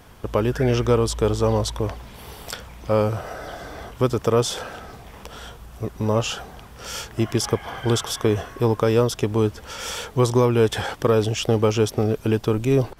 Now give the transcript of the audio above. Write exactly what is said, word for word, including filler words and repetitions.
Полита Нижегородская, Арзамасского. А в этот раз наш епископ Лысковской и Лукоянский будет возглавлять праздничную божественную литургию.